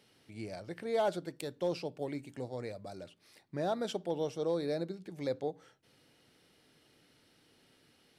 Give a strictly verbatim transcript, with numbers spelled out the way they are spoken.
Yeah. Δεν χρειάζεται και τόσο πολύ κυκλοφορία μπάλας. Με άμεσο ποδόσφαιρο, η Ρεν, επειδή τη βλέπω,